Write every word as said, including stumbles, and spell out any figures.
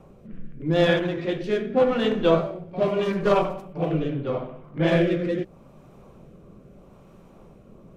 Mary in the kitchen, pummeling duck, pummeling duck, pummeling duck. Mary in the kitchen.